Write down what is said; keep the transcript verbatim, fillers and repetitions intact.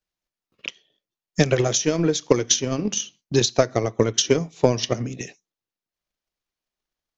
En relació amb les col·leccions, destaca la col·lecció Fons Ramírez.